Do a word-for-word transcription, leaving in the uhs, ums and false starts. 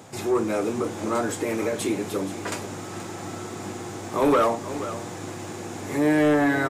It's more than nothing, but I understand they got cheated, so. Oh well. Oh well. Yeah.